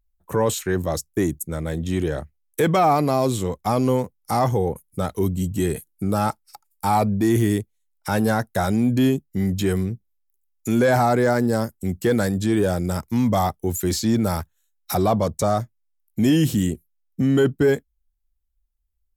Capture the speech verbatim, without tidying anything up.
Cross River State na Nigeria. Ebe a na-azụ anụ ahụ na ogige na-adịghị anya ka ndị njem nlegharị anya nke Nigeria na mba ofesi na-alabata n'ihi mmepe